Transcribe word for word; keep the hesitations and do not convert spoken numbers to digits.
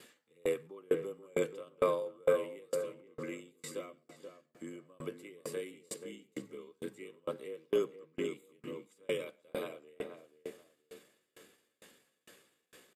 eh, både bemötande av eh, gäster och publik samt hur man beter sig i speakerbåset genom att elda upp publiken och säga att det här är